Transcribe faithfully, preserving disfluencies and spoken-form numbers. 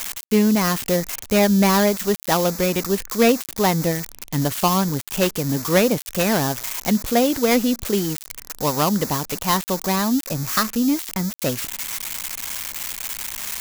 Soon after, their marriage was celebrated with great splendor, and the fawn was taken the greatest care of, and played where he pleased, or roamed about the castle grounds in happiness and safety.